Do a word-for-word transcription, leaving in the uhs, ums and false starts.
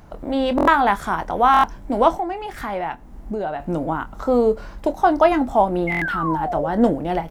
มีบ้างแหละค่ะแต่ว่าหนูว่าคงไม่มีใครแบบเบื่อแบบหนูอ่ะคือทุกคนก็ยังพอมีงานทำนะแต่ว่าหนูเนี่ยแหละ